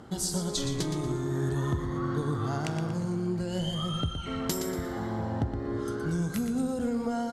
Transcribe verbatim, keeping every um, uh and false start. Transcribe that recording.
그래서 지우려고 하는데 누구를 말